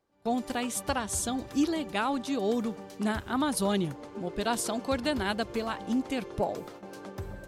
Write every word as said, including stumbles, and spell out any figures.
contra a extração ilegal de ouro na Amazônia, uma operação coordenada pela Interpol.